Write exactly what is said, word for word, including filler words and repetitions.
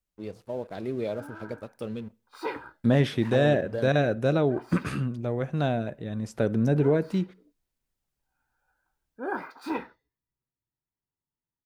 ويتفوق عليه ويعرفوا حاجات اكتر منه. ماشي. حاجه ده لقدام. ده ده لو لو احنا يعني استخدمناه دلوقتي